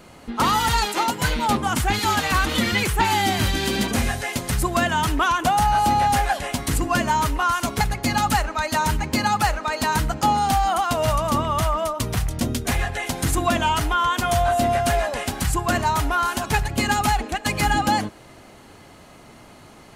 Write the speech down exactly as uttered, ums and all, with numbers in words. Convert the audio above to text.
Ahora todo el mundo, señores, aquí dice: sube la mano, sube la mano, que te quiero ver bailando, te quiero ver bailando. Oh, sube la mano, sube la mano, que te quiero ver, que te quiero ver.